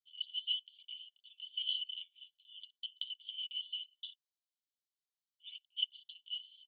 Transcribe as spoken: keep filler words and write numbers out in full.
conversation area called Dietrichshege Land. Right next to this